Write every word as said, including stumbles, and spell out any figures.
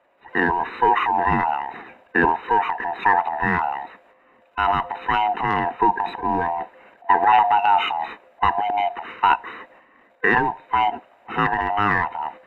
in social values, in social conservative values, and at the same time focus on the relevant issues that we need to fix and think having a narrative